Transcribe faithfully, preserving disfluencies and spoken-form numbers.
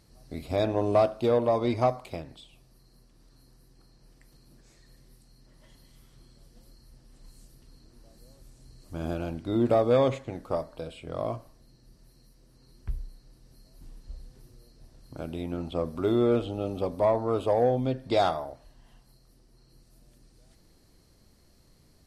Ik heb nog laat geld dat ik heb kent. We hebben een goede afwerking gehad dit jaar. We dienen onze blues en onze bouwers al met gauw.